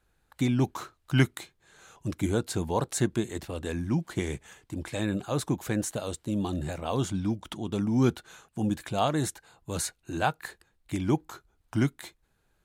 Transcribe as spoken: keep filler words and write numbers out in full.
Geluck, Glück und gehört zur Wortsippe etwa der Luke, dem kleinen Ausguckfenster, aus dem man herauslugt oder lurt, womit klar ist, was Lack, Geluck, Glück